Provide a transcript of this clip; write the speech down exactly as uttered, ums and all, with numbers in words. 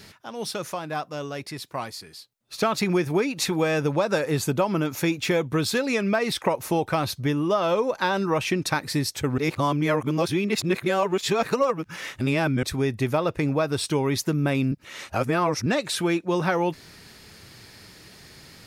and also find out their latest prices. Starting with wheat, where the weather is the dominant feature, Brazilian maize crop forecast below, and Russian taxes to with developing weather stories the main. Next week will herald